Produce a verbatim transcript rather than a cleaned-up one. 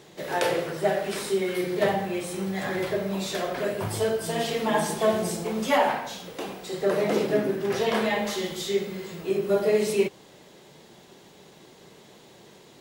Zapisy planu jest inny, ale to mniejsza o to. I co, co się ma stąd z tym dziać? Czy to będzie do wydłużenia, czy, czy bo to jest